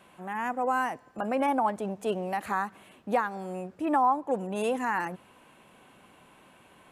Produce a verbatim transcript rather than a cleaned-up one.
นะเพราะว่ามันไม่แน่นอนจริงๆนะคะอย่างพี่น้องกลุ่มนี้ค่ะ